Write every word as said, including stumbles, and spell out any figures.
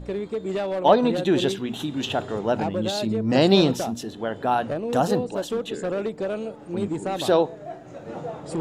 All you need to do is just read Hebrews chapter eleven, and you see many instances where God doesn't bless materially. So